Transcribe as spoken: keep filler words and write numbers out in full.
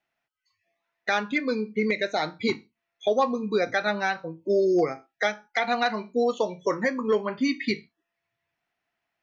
การที่มึงพิมพ์เอกสารผิดเพราะว่ามึงเบื่อการทำงานของกูล่ะการการทำงานของกูส่งผลให้มึงลงวันที่ผิด